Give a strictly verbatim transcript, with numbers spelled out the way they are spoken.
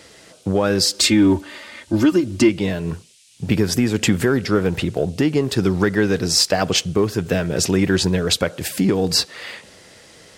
was to really dig in, because these are two very driven people, dig into the rigor that has established both of them as leaders in their respective fields,